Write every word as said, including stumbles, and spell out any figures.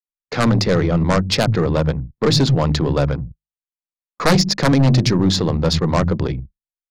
Commentary on Mark chapter eleven, verses one to eleven. Christ's coming into Jerusalem thus remarkably.